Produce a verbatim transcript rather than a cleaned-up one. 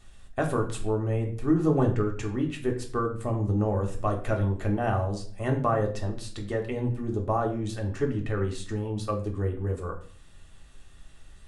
Efforts were made through the winter to reach Vicksburg from the north by cutting canals and by attempts to get in through the bayous and tributary streams of the Great River.